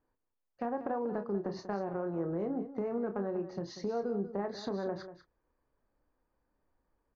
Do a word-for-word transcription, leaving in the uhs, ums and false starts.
Cada pregunta contestada erròniament té una penalització d'un terç sobre les